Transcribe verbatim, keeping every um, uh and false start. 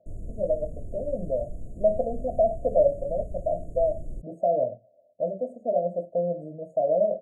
Mas também tinha a parte coberta, né? A parte da, do salão. Mas então, se você chegar nessas tenda no salão,